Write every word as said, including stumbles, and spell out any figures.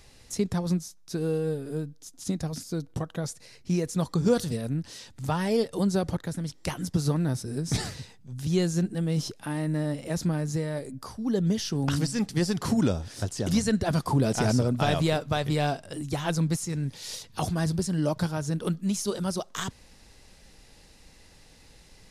zehntausendste Podcast hier jetzt noch gehört werden, weil unser Podcast nämlich ganz besonders ist. Wir sind nämlich eine erstmal sehr coole Mischung. Ach, wir sind, wir sind cooler als die anderen. Wir sind einfach cooler als die Ach anderen, so. weil ah, ja, wir, weil wir ja so ein bisschen, auch mal so ein bisschen lockerer sind und nicht so immer so ab